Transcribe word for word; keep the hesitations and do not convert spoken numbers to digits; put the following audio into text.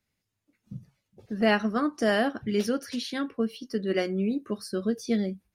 Vers vingt heures, les Autrichiens profitent de la nuit pour se retirer.